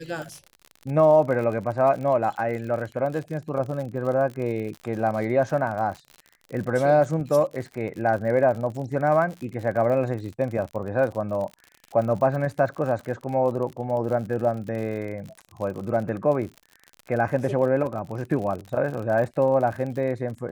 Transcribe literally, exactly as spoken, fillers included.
No, pero lo que pasaba, no, la, en los restaurantes tienes tu razón en que es verdad que, que la mayoría son a gas. El problema sí. del asunto es que las neveras no funcionaban y que se acabaron las existencias, porque sabes, cuando, cuando pasan estas cosas, que es como, como durante, durante, joder, durante el COVID, que la gente sí. se vuelve loca, pues esto igual, ¿sabes? O sea, esto la gente se,